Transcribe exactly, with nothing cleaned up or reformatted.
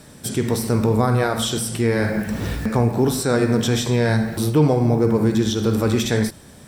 Wszystkie postępowania, wszystkie konkursy, a jednocześnie z dumą mogę powiedzieć, że te dwadzieścia